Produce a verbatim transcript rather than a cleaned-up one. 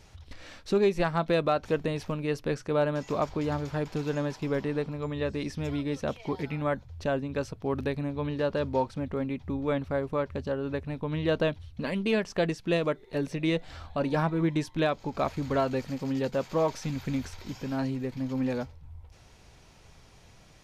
So guys यहाँ पे अब बात करते हैं इस फ़ोन के स्पेक्स के बारे में। तो आपको यहाँ पे फाइव थाउजेंड एम एच की बैटरी देखने को मिल जाती है। इसमें भी गाइस आपको एटीन वाट चार्जिंग का सपोर्ट देखने को मिल जाता है। बॉक्स में ट्वेंटी टू पॉइंट फाइव वाट का चार्जर देखने को मिल जाता है। नाइंटी हर्ट्ज का डिस्प्ले है बट एलसीडी है, और यहाँ पे भी डिस्प्ले आपको काफ़ी बड़ा देखने को मिल जाता है। प्रॉक्स इन्फिनिक्स इतना ही देखने को मिलेगा।